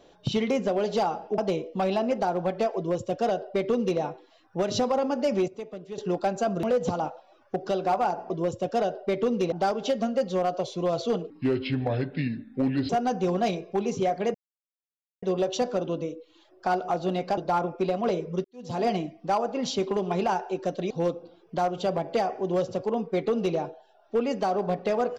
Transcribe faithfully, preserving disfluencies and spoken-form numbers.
शिर्डी जवळच्या मध्ये महिलांनी दारूभट्ट्या उद्ध्वस्त करत पेटून दिल्या। वर्षभरामध्ये वीस ते पंचवीस लोकांचा मृत्यू झाला। उक्कल गावात उद्ध्वस्त करत पेटून दिल्या। दारूचे धंदे जोरात सुरू असून याची माहिती पोलिसांना देऊनही पोलीस याकडे दुर्लक्ष करत होते। काल अजून एका दारू पिल्यामुळे मृत्यू झाल्याने गावातील शेकडो महिला एकत्रित होत दारूच्या भट्ट्या उद्ध्वस्त करून पेटून दिल्या। पोलीस दारू भट्ट्यावर